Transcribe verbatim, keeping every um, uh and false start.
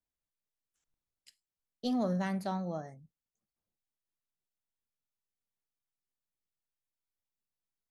英文翻中文